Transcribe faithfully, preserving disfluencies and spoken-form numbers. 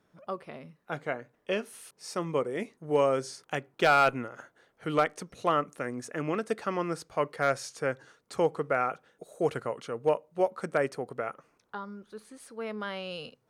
Okay. Okay. If somebody was a gardener who liked to plant things and wanted to come on this podcast to talk about horticulture, what what could they talk about? Um, this is where my